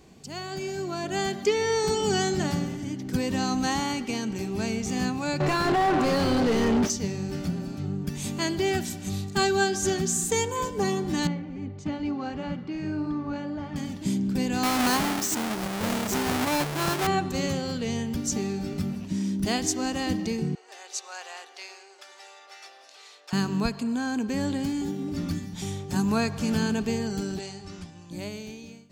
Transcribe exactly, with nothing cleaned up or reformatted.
Tell you what I do, and I'd quit all my gambling ways and work on a building too. And if I was a sinner man, I'd tell you what I do, well, I'd quit all my sinner ways and work on a building too. That's what I do, that's what I do. I'm working on a building, I'm working on a building, yeah.